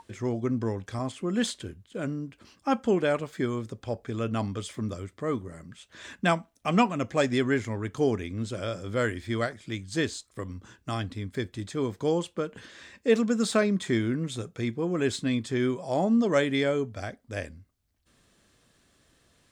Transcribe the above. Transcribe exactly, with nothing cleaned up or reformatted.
organ broadcasts were listed, and I pulled out a few of the popular numbers from those programmes. Now, I'm not going to play the original recordings, uh, very few actually exist from nineteen fifty-two, of course, but it'll be the same tunes that people were listening to on the radio back then.